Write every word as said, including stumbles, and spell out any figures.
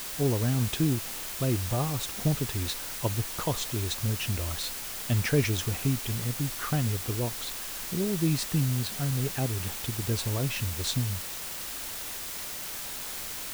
All around, too, lay vast quantities of the costliest merchandise, and treasures were heaped in every cranny of the rocks, but all these things only added to the desolation of the scene.